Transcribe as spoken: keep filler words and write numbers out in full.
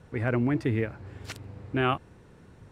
We had them winter here. Now,